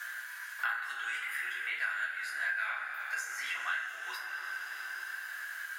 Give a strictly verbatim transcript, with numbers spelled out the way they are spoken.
Andere durchgeführte Meta-Analysen ergaben, dass es sich um einen robusten